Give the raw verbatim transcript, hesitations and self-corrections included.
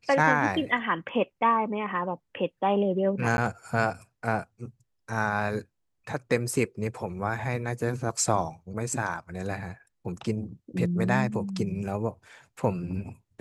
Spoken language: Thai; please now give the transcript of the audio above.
เป็นใช่คนที่กินอาหารเผ็ดได้ไหมอะคะแบบเผ็ดได้เลเวลไหนนะเอ่อเอ่ออ่าถ้าเต็มสิบนี่ผมว่าให้น่าจะสักสองไม่สามอันนี้แหละฮะผมกินอืเผ็ดไม่ได้ผมกินมแล้วผม